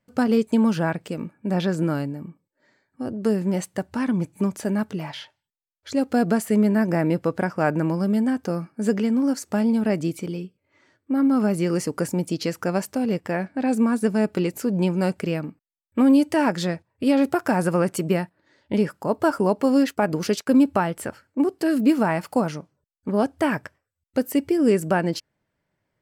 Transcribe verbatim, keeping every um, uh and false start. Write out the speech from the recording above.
По-летнему жарким, даже знойным. Вот бы вместо пар метнуться на пляж. Шлепая босыми ногами по прохладному ламинату, заглянула в спальню родителей. Мама возилась у косметического столика, размазывая по лицу дневной крем. «Ну не так же, я же показывала тебе. Легко похлопываешь подушечками пальцев, будто вбивая в кожу. Вот так». Подцепила из баночки